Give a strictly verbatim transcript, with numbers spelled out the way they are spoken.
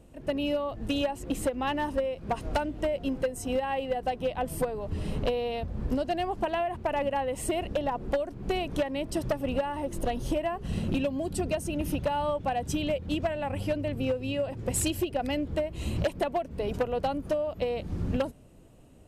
He tenido días y semanas de bastante intensidad y de ataque al fuego. Eh, no tenemos palabras para agradecer el aporte que han hecho estas brigadas extranjeras y lo mucho que ha significado para Chile y para la región del Biobío específicamente este aporte, y por lo tanto eh, los